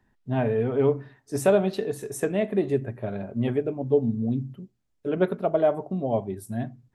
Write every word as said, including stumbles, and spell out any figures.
Não, eu, eu, sinceramente, você nem acredita, cara. Minha vida mudou muito. Eu lembro que eu trabalhava com móveis, né?